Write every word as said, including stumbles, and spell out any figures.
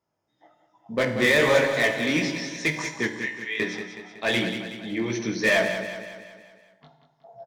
But there were at least six different ways Ali used to zap.